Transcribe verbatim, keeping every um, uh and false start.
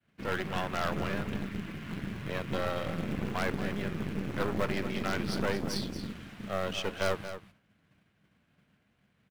thirty mile an hour wind. And uh, in my opinion, everybody in the United States uh, should have